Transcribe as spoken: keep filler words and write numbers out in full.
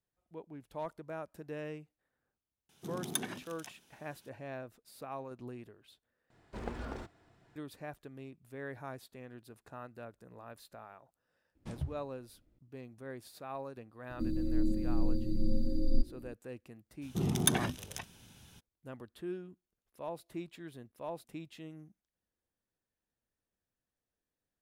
what we've talked about today, first, the church has to have solid leaders. Leaders have to meet very high standards of conduct and lifestyle, as well as being very solid and grounded in their theology so that they can teach properly. Number two, false teachers and false teaching